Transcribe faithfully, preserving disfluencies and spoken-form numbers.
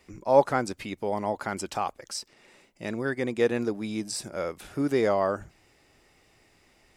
all kinds of people on all kinds of topics. And we're going to get into the weeds of who they are,